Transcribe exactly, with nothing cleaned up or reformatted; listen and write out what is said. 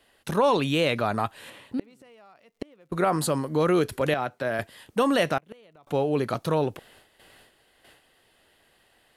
Trolljägarna. Det vill säga ett tv-program som går ut på det att eh, de letar reda på olika troll.